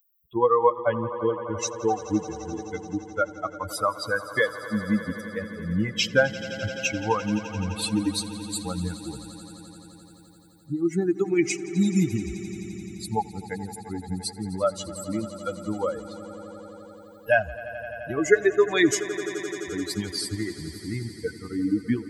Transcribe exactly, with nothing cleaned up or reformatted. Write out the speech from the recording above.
которого они только что выбежали, как будто опасался опять увидеть это нечто, от чего они уносились, сломя голову. «Неужели, думаешь, не видели?» — смог наконец произнести младший Флинт, отдуваясь. «Да. Неужели, думаешь?» — произнес средний Флинт, который любил